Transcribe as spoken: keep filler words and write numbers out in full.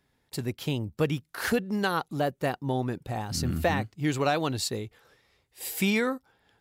to the king, but he could not let that moment pass. In mm-hmm. fact, here's what I want to say. Fear